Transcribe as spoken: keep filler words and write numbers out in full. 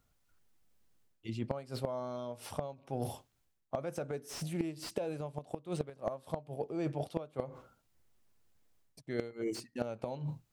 Et j'ai pas envie que ça soit un frein pour. En fait, ça peut être. Si tu les... si t'as des enfants trop tôt, ça peut être un frein pour eux et pour toi, tu vois. Parce que euh, c'est bien d'attendre.